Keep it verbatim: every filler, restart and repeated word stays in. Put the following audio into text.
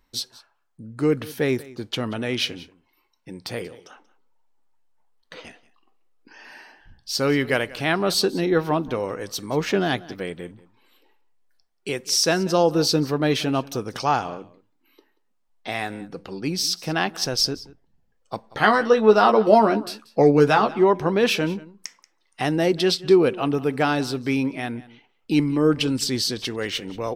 good faith determination entailed. So you've got a camera sitting at your front door. It's motion activated. It sends all this information up to the cloud, and the police can access it, apparently without a warrant or without your permission, and they just do it under the guise of being an emergency situation. Well,